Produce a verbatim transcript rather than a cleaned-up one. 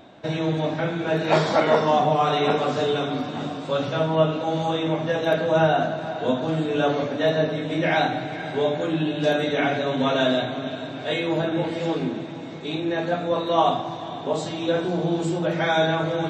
هدي محمد صلى الله عليه وسلم وشر الأمور محدثاتها وكل محدثة بدعة وكل بدعة ضلالة. أيها المؤمنون، إن تقوى الله وصيته سبحانه